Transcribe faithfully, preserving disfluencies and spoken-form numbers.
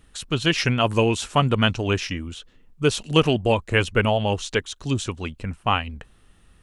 exposition of those fundamental issues, this little book has been almost exclusively confined.